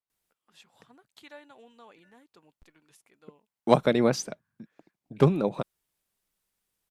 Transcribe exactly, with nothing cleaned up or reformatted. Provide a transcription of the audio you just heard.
私、お花嫌いな女はいないと思ってるんですけど、わかりました。どんなお話